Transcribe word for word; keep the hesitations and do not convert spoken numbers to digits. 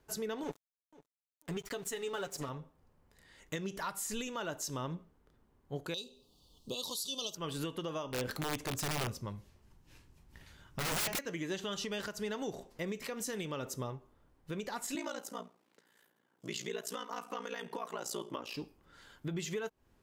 עצמי נמוך. הם מתקמצנים על עצמם, הם מתעצלים על עצמם, אוקיי? בערך חוסכים על עצמם, שזה אותו דבר בערך, כמו מתקמצנים על עצמם. אבל זה הקטע, בגלל זה יש לאנשים ערך עצמי נמוך. הם מתקמצנים על עצמם, ומתעצלים על עצמם. בשביל עצמם אף פעם אין להם כוח לעשות משהו, ובשביל